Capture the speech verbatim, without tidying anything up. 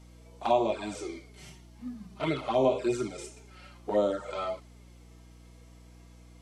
Allahism. I'm an Allahismist, where uh,